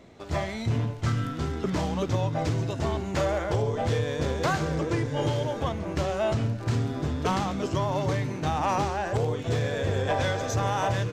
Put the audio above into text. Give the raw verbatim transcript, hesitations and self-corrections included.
I'm gonna talk to the thunder. Oh yeah. And the people wanna wonder. Time is drawing nigh. Oh yeah. There's a sign in